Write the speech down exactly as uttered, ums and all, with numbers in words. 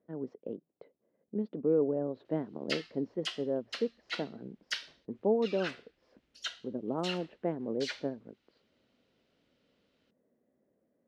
I was eight. Mister Burwell's family consisted of six sons and four daughters, with a large family of servants.